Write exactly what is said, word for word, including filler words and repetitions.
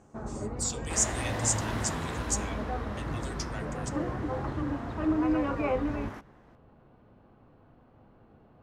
So basically at this time this movie comes out and other directors